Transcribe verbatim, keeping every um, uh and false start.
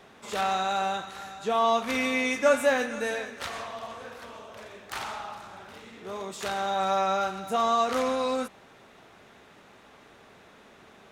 جاوید و زنده روشن تا روز